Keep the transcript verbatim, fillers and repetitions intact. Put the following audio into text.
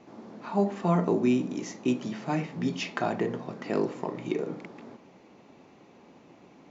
How Far away IS eighty five Beach Garden Hotel from here